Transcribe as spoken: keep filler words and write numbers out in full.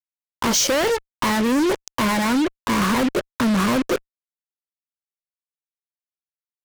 Asher, Arim, Aram, Ahad, Amhad,